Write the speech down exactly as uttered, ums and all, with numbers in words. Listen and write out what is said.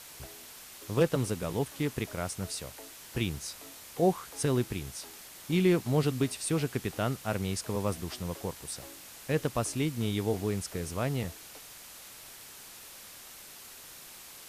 В этом заголовке прекрасно все. Принц. Ох, целый принц. Или, может быть, все же капитан армейского воздушного корпуса. Это последнее его воинское звание,